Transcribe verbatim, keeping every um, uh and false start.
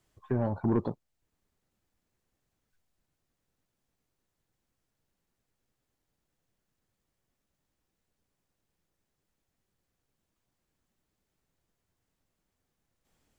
فيها خبرتك.